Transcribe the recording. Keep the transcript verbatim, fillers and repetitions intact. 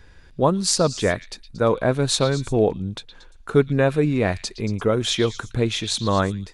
One subject, though ever so important, could never yet engross your capacious mind.